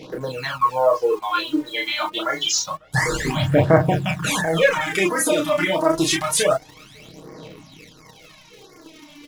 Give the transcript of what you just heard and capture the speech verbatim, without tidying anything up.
per me non è una nuova forma, ma è l'unica che io abbia mai visto. È vero, anche questa è la tua prima partecipazione.